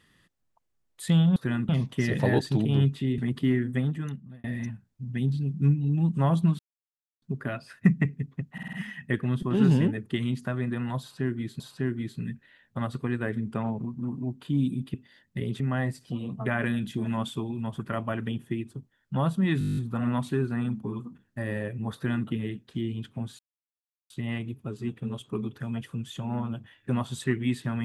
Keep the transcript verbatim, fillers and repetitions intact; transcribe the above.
Sim, esperando que que Você é falou assim que a tudo. gente vem que vende, o- é, vende no- nós nos, no caso. É como se fosse assim, Uhum. né? Porque a gente está vendendo nosso serviço, nosso serviço, né? A nossa qualidade. Então, o, o o que, o que a gente mais que garante o nosso, o nosso trabalho bem feito, nós mesmos, dando nosso exemplo, é, mostrando que, que a gente consegue fazer, que o nosso produto realmente funciona, que o nosso serviço realmente